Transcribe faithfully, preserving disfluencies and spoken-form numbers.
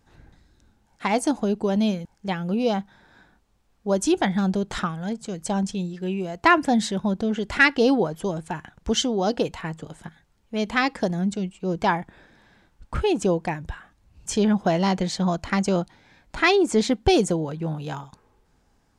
孩子回国内两个月，我基本上都躺了就将近一个月，大部分时候都是他给我做饭，不是我给他做饭，因为他可能就有点愧疚感吧。其实回来的时候他就他一直是背着我用药，